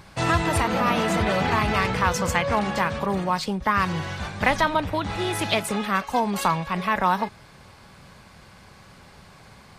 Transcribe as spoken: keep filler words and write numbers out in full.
ภาคภาษาไทยเสนอรายงานข่าวสดสายตรงจากกรุงวอชิงตันประจำวันพุธที่สิบเอ็ดสิงหาคมสองพันห้าร้อยหก